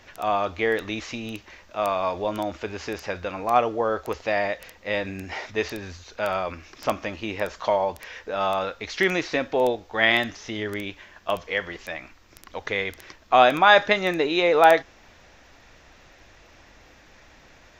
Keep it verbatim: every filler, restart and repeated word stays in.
Uh, Garrett Lisi, uh, well-known physicist, has done a lot of work with that, and this is um, something he has called uh, extremely simple grand theory of everything. Okay, uh, in my opinion, the E eight Lite